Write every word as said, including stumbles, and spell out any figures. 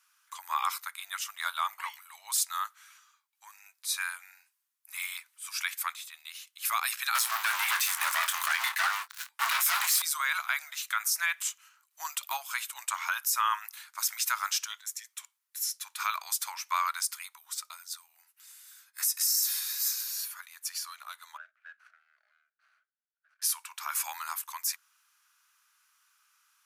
Komma acht, da gehen ja schon die Alarmglocken los, ne? Und, ähm, nee, so schlecht fand ich den nicht. Ich war, ich bin also mit einer negativen Erwartung reingegangen. Und dann fand ich es visuell eigentlich ganz nett und auch recht unterhaltsam. Was mich daran stört, ist die, das total Austauschbare des Drehbuchs. Also, es ist, es verliert sich so in Allgemeinplätzen und ist so total formelhaft konzipiert.